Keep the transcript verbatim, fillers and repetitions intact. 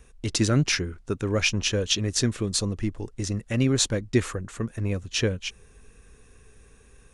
It is untrue that the Russian church in its influence on the people is in any respect different from any other church.